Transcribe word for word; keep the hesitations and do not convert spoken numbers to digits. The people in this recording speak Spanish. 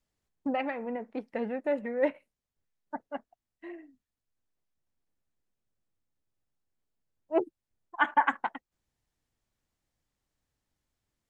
Dame alguna pista, yo te ayudé.